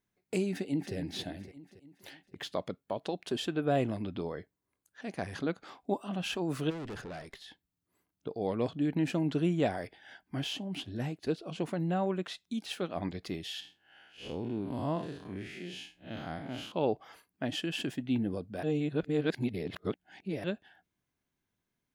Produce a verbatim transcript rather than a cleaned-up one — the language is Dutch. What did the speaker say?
even intens zijn. Ik stap het pad op tussen de weilanden door. Gek eigenlijk hoe alles zo vredig lijkt. De oorlog duurt nu zo'n drie jaar, maar soms lijkt het alsof er nauwelijks iets veranderd is. Oh, oh mijn zussen verdienen wat bij.